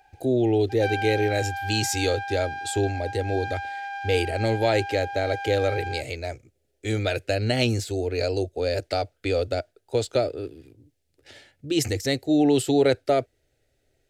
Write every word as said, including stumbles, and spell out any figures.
kuuluu tietenkin erilaiset visiot ja summat ja muuta. Meidän on vaikea täällä kellarimiehinä ymmärtää näin suuria lukuja ja tappioita, koska bisnekseen kuuluu suuret tappiot.